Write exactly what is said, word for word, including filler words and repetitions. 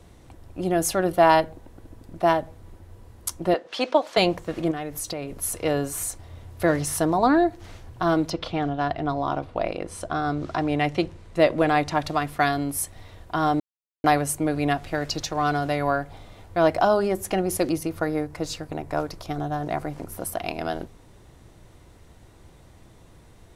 you know, sort of that, that, that people think that the United States is very similar um, to Canada in a lot of ways. Um, I mean, I think that when I talk to my friends, um, when I was moving up here to Toronto, they were, they were like, oh, it's going to be so easy for you because you're going to go to Canada and everything's the same. And